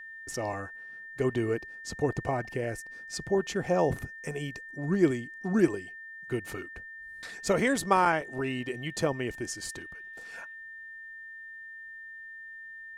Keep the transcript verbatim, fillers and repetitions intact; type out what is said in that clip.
are. Go do it. Support the podcast. Support your health and eat really, really good food. So here's my read, and you tell me if this is stupid.